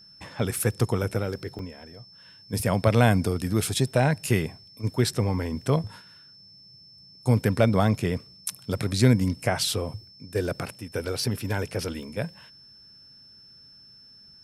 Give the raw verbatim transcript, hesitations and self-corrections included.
all'effetto collaterale pecuniario. Ne stiamo parlando di due società che in questo momento, contemplando anche la previsione di incasso della partita della semifinale casalinga,